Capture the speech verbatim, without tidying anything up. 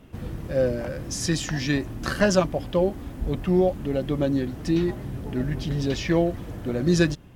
euh, ces sujets très importants autour de la domanialité, de l'utilisation, de la mise à disposition.